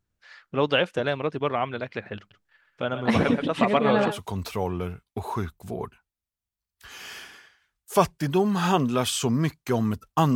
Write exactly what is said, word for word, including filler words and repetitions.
ولو ضعفت الاقي مراتي بره عامله الاكل الحلو، فانا ما بحبش اطلع بره. Också kontroller och sjukvård. Fattigdom handlar så mycket om ett